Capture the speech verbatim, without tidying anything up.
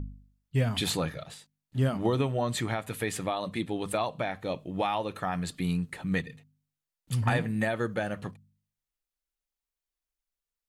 Yeah. Just like us. Yeah. We're the ones who have to face the violent people without backup while the crime is being committed. Mm-hmm. I have never been a proponent